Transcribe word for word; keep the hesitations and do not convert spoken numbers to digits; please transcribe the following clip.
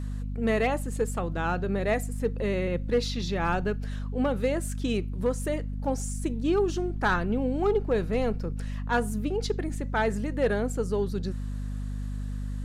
merece ser saudada, merece ser é, prestigiada, uma vez que você conseguiu juntar em um único evento as vinte principais lideranças, ouso dizer,